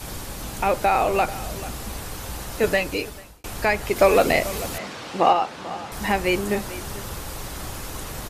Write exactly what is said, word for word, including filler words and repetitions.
alkaa olla jotenkin kaikki tollanen vaan hävinnyt.